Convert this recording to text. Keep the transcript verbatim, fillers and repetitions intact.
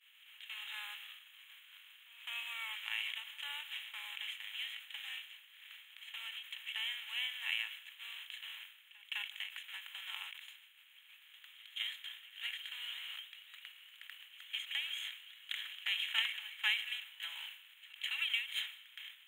to have power on my laptop for listening music tonight. So I need to plan when I have to go to Caltex McDonald's. Just next to this place, like five, five minutes, no, two minutes